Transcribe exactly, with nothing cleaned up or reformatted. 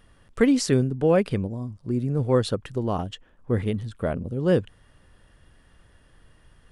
Pretty soon the boy came along, leading the horse up to the lodge where he and his grandmother lived.